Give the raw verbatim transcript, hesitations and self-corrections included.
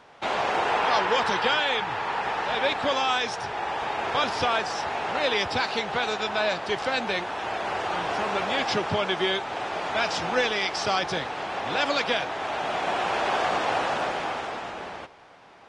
Oh, what a game! They've equalised. Both sides really attacking better than they're defending. And from the neutral point of view, that's really exciting. Level again.